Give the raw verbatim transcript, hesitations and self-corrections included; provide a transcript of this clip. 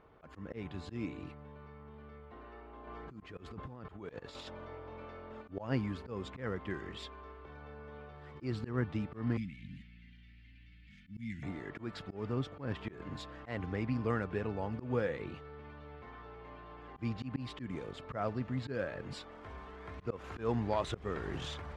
from A to Z. Who chose the plot twists? Why use those characters? Is there a deeper meaning? We're here to explore those questions and maybe learn a bit along the way. V G B Studios proudly presents The Filmlosophers.